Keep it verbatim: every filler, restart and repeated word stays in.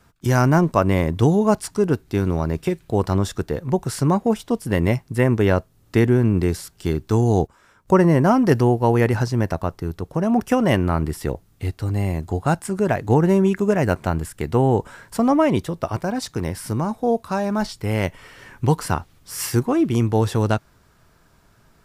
いやなんかね動画作るっていうのはね結構楽しくて、僕スマホ一つでね全部やってるんですけど、これねなんで動画をやり始めたかっていうと、これも去年なんですよ。えっとねごがつぐらい、ゴールデンウィークぐらいだったんですけど、その前にちょっと新しくねスマホを変えまして、僕さすごい貧乏症だ